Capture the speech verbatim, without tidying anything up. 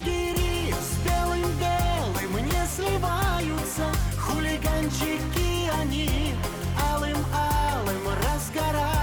Кири с белым белым не сливаются, хулиганчики они алым-алым разгораются.